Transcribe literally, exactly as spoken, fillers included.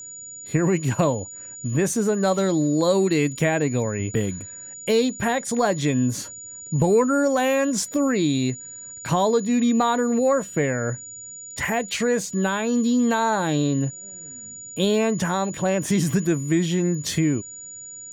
Here we go. This is another loaded category. Big. Apex Legends, Borderlands three, Call of Duty Modern Warfare, Tetris ninety-nine, and Tom Clancy's The Division two.